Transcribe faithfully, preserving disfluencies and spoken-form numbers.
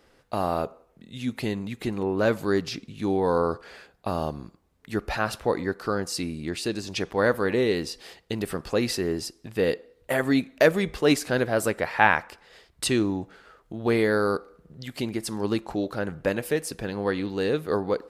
uh, you can you can leverage your um, your passport, your currency, your citizenship, wherever it is, in different places. That every every place kind of has like a hack to where you can get some really cool kind of benefits depending on where you live or what